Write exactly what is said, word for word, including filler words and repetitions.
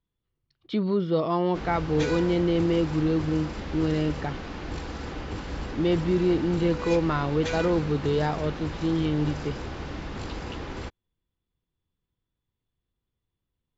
Chibuzor Onwuka bụ onye na-eme egwuregwu nwere nkà, mebiri ndekọ ma wetara obodo ya ọtụtụ ihe nrite.